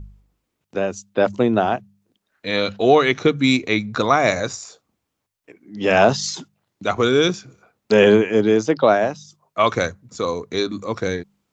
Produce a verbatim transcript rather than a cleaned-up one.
That's definitely not. And, or it could be a glass. Yes. That's what it is? It, it is a glass. Okay. So, it okay.